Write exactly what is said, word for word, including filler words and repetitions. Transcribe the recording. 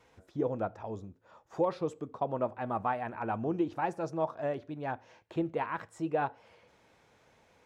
vierhunderttausend Vorschuss bekommen und auf einmal war er in aller Munde. Ich weiß das noch, äh, ich bin ja Kind der achtziger.